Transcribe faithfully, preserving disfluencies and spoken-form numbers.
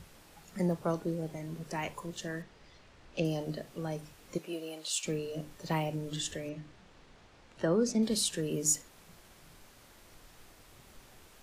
in the world we live in with diet culture and like the beauty industry, the diet industry, those industries